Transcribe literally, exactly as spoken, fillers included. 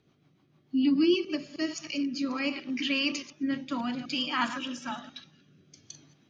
Louis the Fifth enjoyed great notoriety as a result.